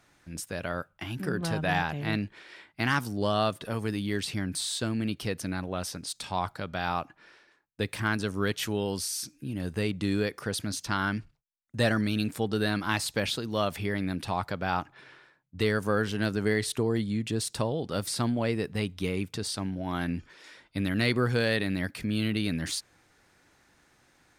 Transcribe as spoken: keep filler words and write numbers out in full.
that are anchored Love to that. that and and I've loved over the years hearing so many kids and adolescents talk about the kinds of rituals, you know, they do at Christmas time that are meaningful to them. I especially love hearing them talk about their version of the very story you just told, of some way that they gave to someone in their neighborhood, in their community, in their